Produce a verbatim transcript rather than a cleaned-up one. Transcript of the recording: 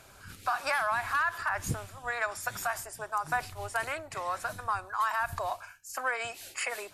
But yeah, I have had some real successes with my vegetables, and indoors at the moment I have got three chili